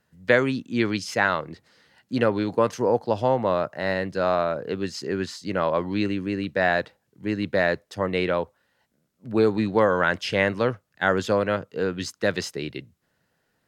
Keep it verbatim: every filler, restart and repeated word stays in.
very eerie sound. You know, we were going through Oklahoma, and uh, it was it was you know a really really bad really bad tornado. Where we were around Chandler, Arizona, it was devastated.